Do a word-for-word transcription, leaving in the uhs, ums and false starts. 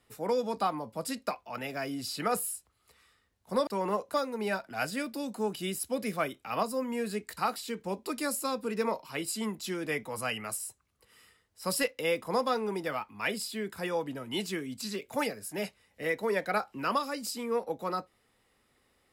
フォローボタンもポチッとお願いします。この番の番組やラジオトークを聞き Spotify、Amazon Music、各種ポッドキャストアプリでも配信中でございます。そして、えー、この番組では毎週火曜日のにじゅういちじ、今夜ですね、えー、今夜から生配信を行って